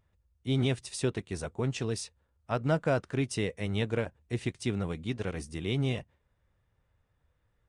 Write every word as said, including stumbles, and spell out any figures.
И нефть все-таки закончилась, однако открытие Энегра эффективного гидроразделения